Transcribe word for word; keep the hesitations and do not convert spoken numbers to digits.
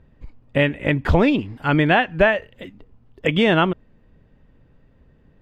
and and clean. I mean, that that again, I'm